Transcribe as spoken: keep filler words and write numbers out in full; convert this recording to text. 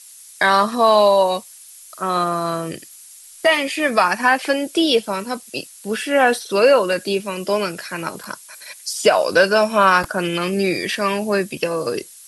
然后，嗯，但是吧，它分地方，它比不是所有的地方都能看到它。小的的话，可能女生会比较